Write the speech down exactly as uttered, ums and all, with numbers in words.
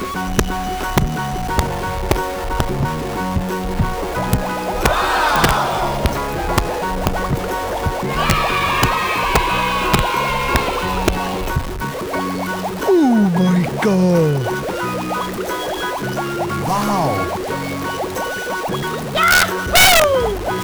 Go! Wow!